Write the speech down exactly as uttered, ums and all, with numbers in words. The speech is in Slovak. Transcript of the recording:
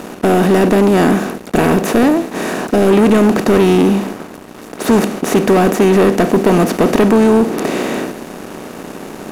hľadania práce ľuďom, ktorí sú v situácii, že takú pomoc potrebujú.